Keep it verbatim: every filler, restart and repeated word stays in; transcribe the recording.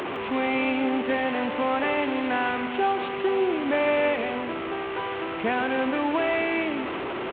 Swing ten and twenty, I'm just dreaming, counting the ways